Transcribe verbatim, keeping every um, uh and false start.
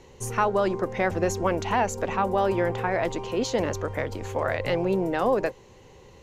How well you prepare for this one test, but how well your entire education has prepared you for it. And we know that